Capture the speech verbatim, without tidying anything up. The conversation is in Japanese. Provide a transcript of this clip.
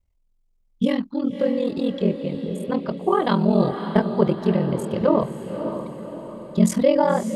いや、ほんとにいい経験です。なんかコアラも抱っこできるんですけどいや、それが